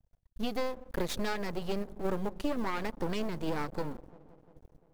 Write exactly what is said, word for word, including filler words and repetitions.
இது கிருஷ்ணா நதியின் ஒரு முக்கியமான துணை நதியாகும்.